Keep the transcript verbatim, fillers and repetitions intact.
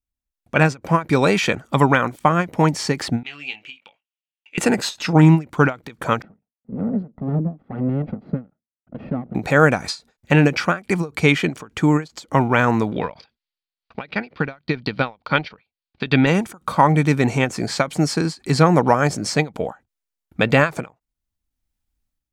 but has a population of around five point six million people. It's an extremely productive country, known as a global financial center, a shopping paradise, and an attractive location for tourists around the world. Like any productive developed country, the demand for cognitive-enhancing substances is on the rise in Singapore. Modafinil,